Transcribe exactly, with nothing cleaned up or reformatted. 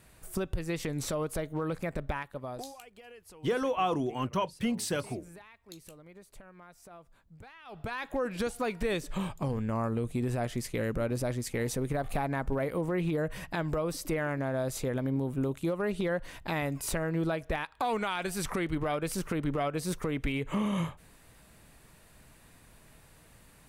flip position, so it's like we're looking at the back of us. Yellow arrow on top pink circle. Exactly. So let me just turn myself bow backwards just like this. Oh no, Luki, this is actually scary, bro. This is actually scary. So we could have Catnap right over here, and bro staring at us here. Let me move Luki over here and turn you like that. Oh nah, this is creepy, bro. This is creepy, bro. This is creepy.